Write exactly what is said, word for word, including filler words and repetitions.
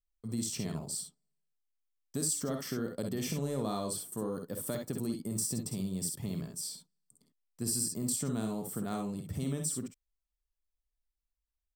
of these channels. This structure additionally allows for effectively instantaneous payments. This is instrumental for not only payments which